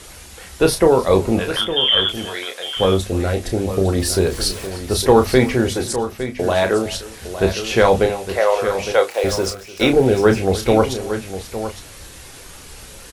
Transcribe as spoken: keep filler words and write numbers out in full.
The store opened the store opened and closed in nineteen forty-six. The store features its ladders, its shelving, counters, showcases, even the original store.